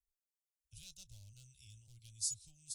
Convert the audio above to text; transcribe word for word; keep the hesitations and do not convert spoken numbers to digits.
Rädda Barnen är en organisation